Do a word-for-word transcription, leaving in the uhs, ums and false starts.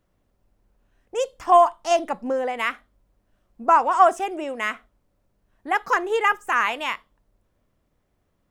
นี่โทรเองกับมือเลยนะบอกว่าโอเชียนวิวนะแล้วคนที่รับสายเนี่ย